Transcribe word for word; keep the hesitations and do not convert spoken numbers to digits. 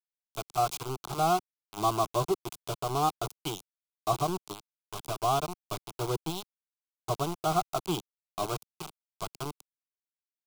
तथा शृङ्खला मम बहु इष्टतमा अस्ति। अहं तु दशवारं पठितवती। भवन्तः अपि अवश्यं पठन्तु।